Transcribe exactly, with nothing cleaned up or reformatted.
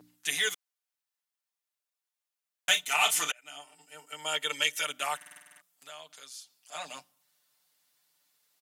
to hear the, thank God for that. Now, am I going to make that a doctor? No, because I don't know.